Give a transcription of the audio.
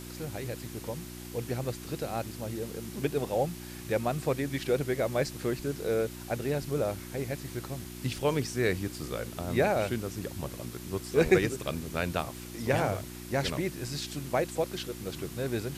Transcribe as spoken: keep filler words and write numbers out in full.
Hi, herzlich willkommen. Und wir haben das dritte A diesmal hier im, mit im Raum. Der Mann, vor dem sich Störtebeker am meisten fürchtet, äh, Andreas Müller. Hi, herzlich willkommen. Ich freue mich sehr, hier zu sein. Ähm, ja. Schön, dass ich auch mal dran bin, sozusagen, oder jetzt dran sein darf. Ja, ja, ja, genau. Spät. Es ist schon weit fortgeschritten, das Stück. Ne? Wir sind